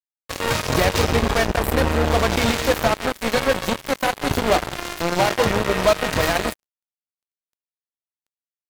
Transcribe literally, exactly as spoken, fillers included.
Jaipur pink panthers ने pro kabaddi league के सातवें सीजन में जीत के साथ की शुरुआत। सोमवार को यू मुंबा को बयालीस